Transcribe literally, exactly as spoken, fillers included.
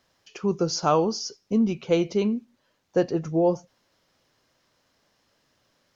to the south, indicating that it was